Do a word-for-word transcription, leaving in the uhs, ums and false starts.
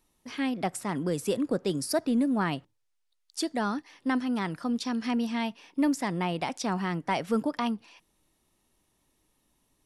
hai đặc sản bưởi diễn của tỉnh xuất đi nước ngoài. Trước đó, năm hai nghìn không trăm hai mươi hai, nông sản này đã chào hàng tại Vương quốc Anh.